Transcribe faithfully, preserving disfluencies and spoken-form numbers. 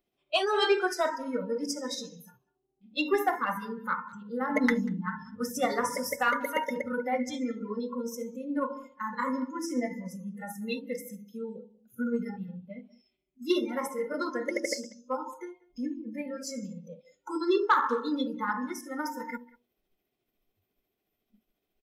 E non lo dico certo io, lo dice la scienza. In questa fase, infatti, la mielina, ossia la sostanza che protegge i neuroni consentendo agli impulsi nervosi di trasmettersi più fluidamente, viene ad essere prodotta dieci volte più velocemente, con un impatto inevitabile sulla nostra capacità.